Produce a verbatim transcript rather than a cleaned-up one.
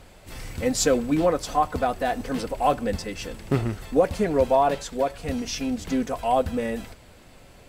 And so we want to talk about that in terms of augmentation. Mm-hmm. What can robotics, what can machines do to augment